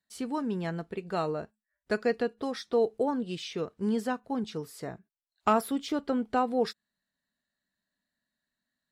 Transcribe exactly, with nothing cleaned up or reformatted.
всего меня напрягало, так это то, что он еще не закончился. А с учетом того, что